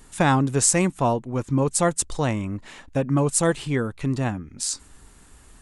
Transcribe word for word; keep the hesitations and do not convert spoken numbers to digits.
found the same fault with Mozart's playing that Mozart here condemns.